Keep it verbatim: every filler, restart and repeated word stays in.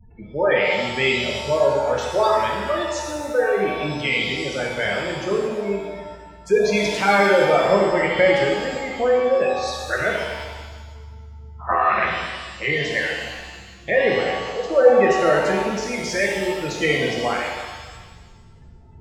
Playing being above our squatman, but it's still very engaging, as I found, and joining me, since he's tired of uh, horrific adventures, we're going to be playing this. Remember? Alright, here's Harry. Anyway, let's go ahead and get started so you can see exactly what this game is like.